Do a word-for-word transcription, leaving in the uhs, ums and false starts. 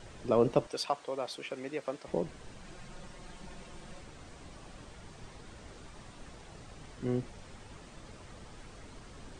لو انت بتصحى بتقعد على السوشيال ميديا فانت فاضي. مم.